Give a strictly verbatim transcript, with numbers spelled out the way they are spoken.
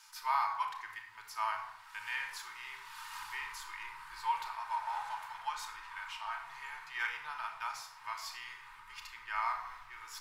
zwar Gott gewidmet sein, der Nähe zu ihm, im Gebet zu ihm, sie sollte aber auch und vom äußerlichen Erscheinen her die erinnern an das, was sie in wichtigen Jahren ihres